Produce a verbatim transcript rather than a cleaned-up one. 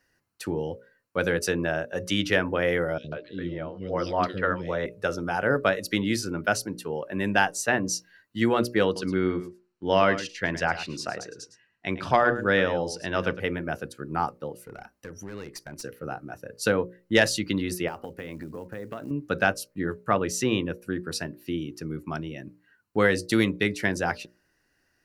tool, whether it's in a, a degen way or a, you know, more long-term way, doesn't matter, but it's being used as an investment tool. And in that sense, you want to be able to move large transaction sizes. And card rails and other payment methods were not built for that. They're really expensive for that method. So yes, you can use the Apple Pay and Google Pay button, but that's, you're probably seeing a three percent fee to move money in. Whereas doing big transactions